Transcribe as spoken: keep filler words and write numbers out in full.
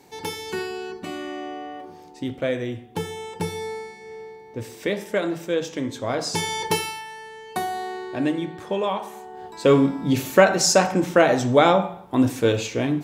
So you play the the fifth fret on the first string twice, and then you pull off. So you fret the second fret as well on the first string,